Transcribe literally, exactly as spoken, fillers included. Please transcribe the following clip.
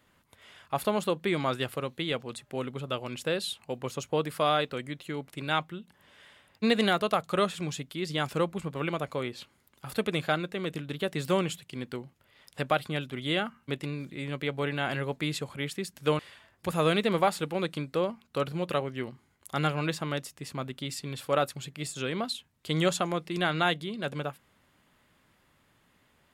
Αυτό όμως το οποίο μας διαφοροποιεί από τους υπόλοιπους ανταγωνιστές, όπως το Spotify, το YouTube, την Apple, είναι η δυνατότητα ακρόασης μουσικής για ανθρώπους με προβλήματα ακοής. Αυτό επιτυγχάνεται με τη λειτουργία της δόνησης του κινητού. Θα υπάρχει μια λειτουργία με την, την οποία μπορεί να ενεργοποιήσει ο χρήστης, τη δόνηση, που θα δονείται με βάση λοιπόν το κινητό το ρυθμό του τραγουδιού. Αναγνωρίσαμε έτσι τη σημαντική συνεισφορά της μουσικής στη ζωή μας και νιώσαμε ότι είναι ανάγκη να τη μεταφέρουμε.